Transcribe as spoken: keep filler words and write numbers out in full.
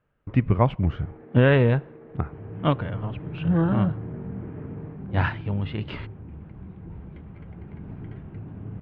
Type Rasmussen. Ja, ja. Nou. Oké, okay, Rasmussen. Ja. Oh. Ja, jongens, ik...